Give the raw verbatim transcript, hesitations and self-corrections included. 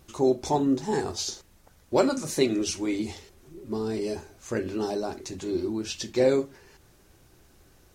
called Pond House. One of the things we, my uh, friend and I, liked to do was to go